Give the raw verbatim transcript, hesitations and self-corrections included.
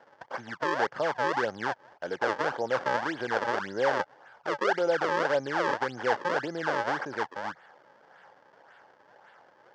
activité le trente mai dernier à l'occasion de son assemblée générale annuelle. Au cours de la dernière année, l'organisation a déménagé ses activités.